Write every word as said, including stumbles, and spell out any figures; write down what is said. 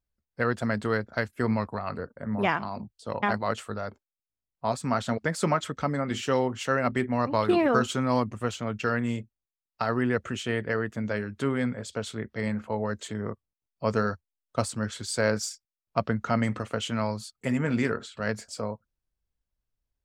every time I do it, I feel more grounded and more Yeah. calm. So Yeah. I vouch for that. Awesome, Asha. Thanks so much for coming on the show, sharing a bit more Thank about your you. personal and professional journey. I really appreciate everything that you're doing, especially paying forward to other customer success, up and coming professionals, and even leaders, right? So